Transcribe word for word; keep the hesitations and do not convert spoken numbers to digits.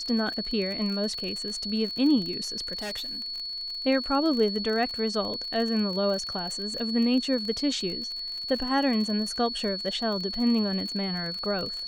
do not appear, in most cases, to be of any use as protection. They are probably the direct result, as in the lowest classes, of the nature of the tissues, the patterns and the sculpture of the shell depending on its manner of growth.